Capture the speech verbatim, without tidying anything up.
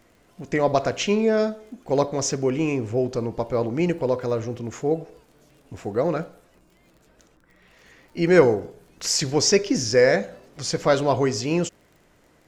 Tem uma batatinha, coloca uma cebolinha envolta no papel alumínio, coloca ela junto no fogo, no fogão, né? E, meu, se você quiser, você faz um arrozinho,